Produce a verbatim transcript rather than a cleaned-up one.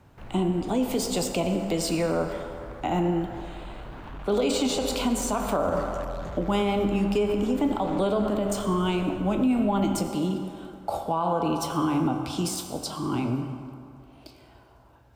And life is just getting busier, and relationships can suffer when you give even a little bit of time when you want it to be quality time, a peaceful time.